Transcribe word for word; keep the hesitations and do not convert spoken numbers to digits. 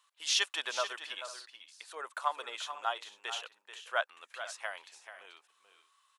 He shifted another piece, a sort of combination knight and bishop, to threaten the piece Harrington had moved.